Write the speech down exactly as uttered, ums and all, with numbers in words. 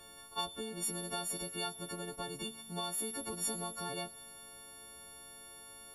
අපේ විසින දවසට ක්‍රියාත්මක වන පරිදි මාසයක පොදු සමාකාරයක්